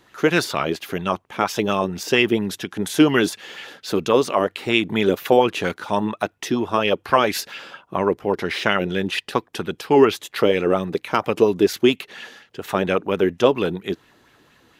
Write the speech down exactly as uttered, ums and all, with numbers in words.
criticised for not passing on savings to consumers. So does Arcade Míle Fáilte come at too high a price? Our reporter Sharon Lynch took to the tourist trail around the capital this week to find out whether Dublin is